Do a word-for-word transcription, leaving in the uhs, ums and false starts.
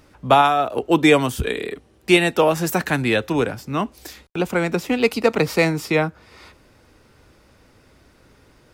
va, o digamos, eh, tiene todas estas candidaturas, ¿no? La fragmentación le quita presencia